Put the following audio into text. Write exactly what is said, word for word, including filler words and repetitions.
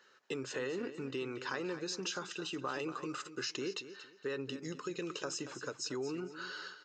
In Fällen, in denen keine wissenschaftliche Übereinkunft besteht, werden die übrigen Klassifikationen